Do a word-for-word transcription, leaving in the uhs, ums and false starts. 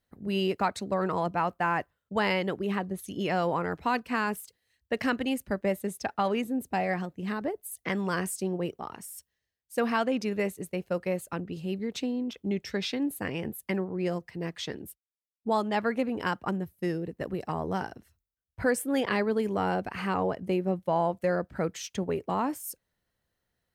We got to learn all about that when we had the C E O on our podcast. The company's purpose is to always inspire healthy habits and lasting weight loss. So how they do this is they focus on behavior change, nutrition science, and real connections, while never giving up on the food that we all love. Personally, I really love how they've evolved their approach to weight loss.